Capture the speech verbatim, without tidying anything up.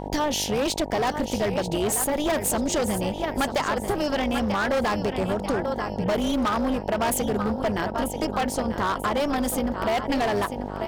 ಇಂಥ ಶ್ರೇಷ್ಠ ಕಲಾಕೃತಿಗಳ ಬಗ್ಗೆ ಸರಿಯಾದ ಸಂಶೋಧನೆ ಮತ್ತೆ ಅರ್ಥ ವಿವರಣೆ ಮಾಡೋದಾಗ್ಬೇಕೆ ಹೊರತು ಬರೀ ಮಾಮೂಲಿ ಪ್ರವಾಸಿಗರ ಗುಂಪನ್ನ ತೃಪ್ತಿಪಡಿಸುವಂತಹ ಅರೆ ಮನಸ್ಸಿನ ಪ್ರಯತ್ನಗಳಲ್ಲ.